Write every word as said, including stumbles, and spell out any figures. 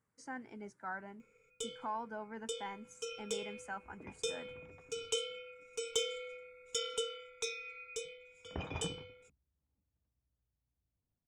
Son in his garden, he called over the fence and made himself understood.